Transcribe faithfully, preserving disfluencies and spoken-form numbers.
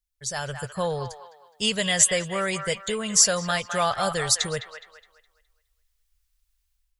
out of the cold, even as they worried that doing so might draw others to it.